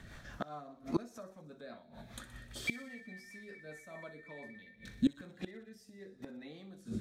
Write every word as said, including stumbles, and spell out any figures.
Um, let's start from the demo. Here you can see that somebody called me. You can clearly see the name, it's